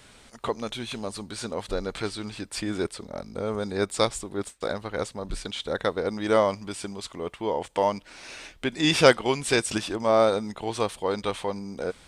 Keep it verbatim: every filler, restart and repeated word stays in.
Kommt natürlich immer so ein bisschen auf deine persönliche Zielsetzung an, ne? Wenn du jetzt sagst, du willst einfach erstmal ein bisschen stärker werden wieder und ein bisschen Muskulatur aufbauen, bin ich ja grundsätzlich immer ein großer Freund davon, äh,